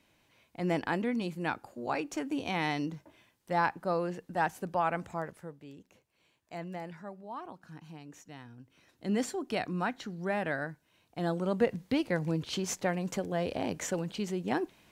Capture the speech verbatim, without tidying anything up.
And then underneath, not quite to the end, that goes, that's the bottom part of her beak. And then her wattle hangs down. And this will get much redder and a little bit bigger when she's starting to lay eggs. So when she's a young,